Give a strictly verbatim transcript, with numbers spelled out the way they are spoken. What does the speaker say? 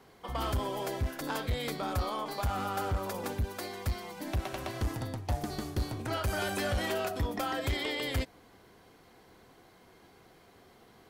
Paro, arriba en paro. Grand frère Thierry au Dubaï.